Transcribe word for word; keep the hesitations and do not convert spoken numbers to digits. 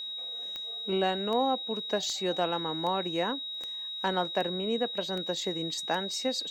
La no aportació de la memòria en el termini de presentació d'instàncies